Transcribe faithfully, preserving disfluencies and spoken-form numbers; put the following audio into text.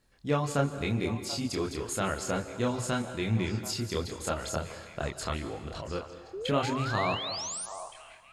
幺三零零七九九三二三幺三零零七九九三二三来参与我们的讨论。曲老师你好。